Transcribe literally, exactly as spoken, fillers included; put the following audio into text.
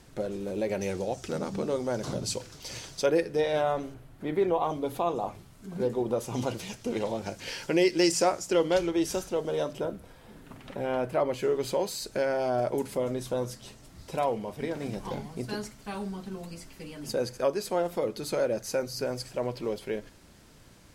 eller lägga ner vapnen på en ung människa eller så. Så det, det är, vi vill nog anbefalla det goda samarbete vi har här. Hörrni, Lisa Strömmer, Lovisa Strömmer egentligen, eh, traumakirurg hos oss, eh, ordförande i Svensk Traumaförening heter ja, det. Svensk Traumatologisk Förening. Svensk, ja, det sa jag förut, då sa jag rätt. Svensk, Svensk Traumatologisk Förening.